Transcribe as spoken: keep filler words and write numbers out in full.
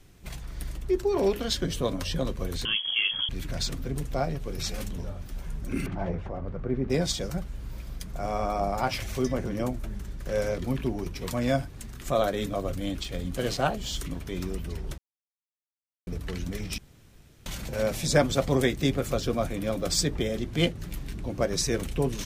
E por outras que eu estou anunciando, por exemplo, a simplificação tributária, por exemplo, a reforma da Previdência, né? Ah, acho que foi uma reunião é, muito útil. Amanhã falarei novamente a empresários, no período depois do meio-dia. É, fizemos, aproveitei para fazer uma reunião da C P L P, compareceram todos